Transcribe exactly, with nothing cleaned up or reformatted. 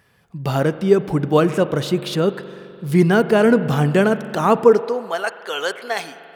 भारतीय फुटबॉलचा प्रशिक्षक विनाकारण भांडणात का पडतो मला कळत नाही.